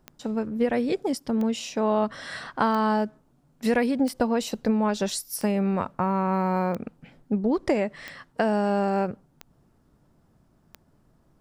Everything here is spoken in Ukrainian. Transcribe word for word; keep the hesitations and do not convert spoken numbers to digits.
Вірогідність, тому що а, вірогідність того, що ти можеш з цим а, бути, а,